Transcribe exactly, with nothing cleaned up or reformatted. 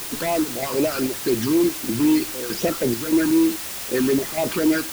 يطالب هؤلاء المحتجون بسقف زمني لمحاكمة